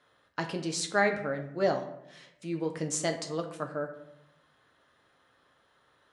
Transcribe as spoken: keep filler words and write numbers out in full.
I can describe her and will, if you will consent to look for her.